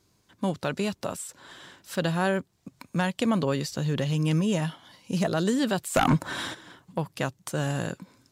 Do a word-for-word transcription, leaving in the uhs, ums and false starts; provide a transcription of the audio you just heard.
motarbetas. För det här märker man då just hur det hänger med i hela livet sen. Och att eh,